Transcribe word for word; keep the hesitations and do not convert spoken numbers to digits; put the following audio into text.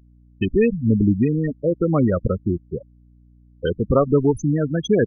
Теперь наблюдение – это моя профессия. Это, правда, вовсе не означает,